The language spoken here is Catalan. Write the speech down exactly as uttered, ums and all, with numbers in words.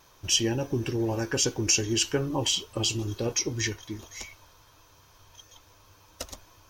L'anciana controlarà que s'aconseguisquen els esmentats objectius.